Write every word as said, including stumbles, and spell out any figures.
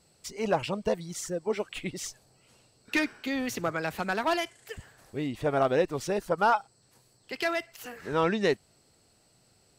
Et l'argent de ta vis. Bonjour Cus. Que que, c'est moi la femme à la roulette. Oui, femme à la roulette, on sait, femme à... Cacahuète. Non, lunettes.